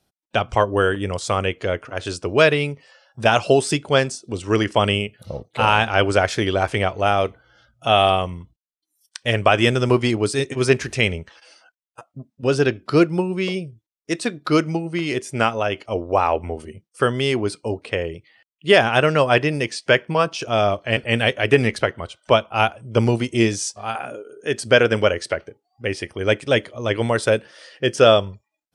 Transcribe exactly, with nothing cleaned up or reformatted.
that part where, you know, Sonic uh, crashes the wedding. That whole sequence was really funny. Okay. I, I was actually laughing out loud. Um, and by the end of the movie, it was it, it was entertaining. Was it a good movie? It's a good movie. It's not like a wow movie. For me, it was okay. Yeah, I don't know. I didn't expect much, uh, and, and I, I didn't expect much. But uh, the movie is, uh, it's better than what I expected, basically. Like like like Omar said, it's um